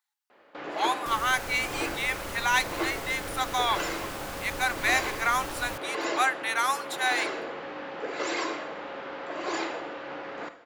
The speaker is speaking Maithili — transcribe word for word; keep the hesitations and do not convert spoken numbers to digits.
हम अहाँके ई गेम खेलाइत नहि देख सकब। एकर बैकग्राउंड संगीत बड़ डेराउन छै।